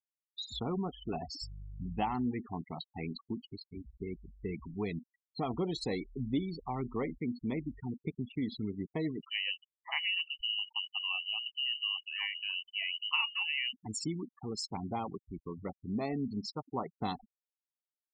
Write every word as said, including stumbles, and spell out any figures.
so much less than the contrast paints, which is a big, big win. So I've got to say, these are a great thing to maybe kind of pick and choose some of your favourites and see which colours stand out, which people recommend and stuff like that.